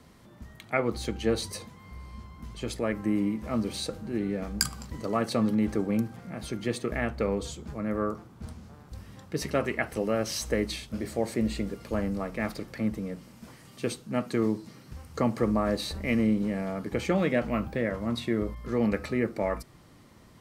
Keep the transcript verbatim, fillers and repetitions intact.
I would suggest, just like the under the um, the lights underneath the wing, I suggest to add those whenever, basically at the last stage before finishing the plane, like after painting it, just not to compromise any, uh, because you only get one pair. Once you ruin the clear part,